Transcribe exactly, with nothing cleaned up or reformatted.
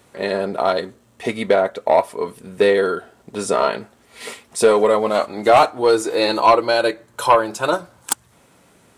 and I piggybacked off of their design. So what I went out and got was an automatic car antenna.